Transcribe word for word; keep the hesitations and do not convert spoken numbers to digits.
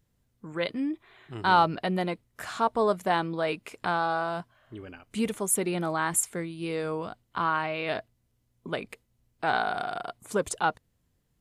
written. Mm-hmm. Um, and then a couple of them, like uh, you went up. Beautiful City and Alas for You, I like uh, flipped up.